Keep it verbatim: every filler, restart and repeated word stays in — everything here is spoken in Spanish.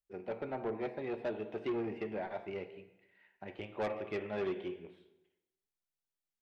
Se antoja una hamburguesa, yo, sal- yo te sigo diciendo, ah, sí, aquí, aquí en corto quiero una de vikingos.